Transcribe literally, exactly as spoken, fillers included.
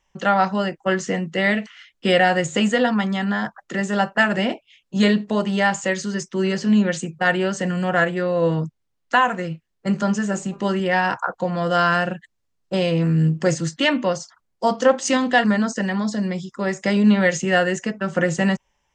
un trabajo de call center que era de seis de la mañana a tres de la tarde y él podía hacer sus estudios universitarios en un horario tarde. Entonces así podía acomodar em, pues sus tiempos. Otra opción que al menos tenemos en México es que hay universidades que te ofrecen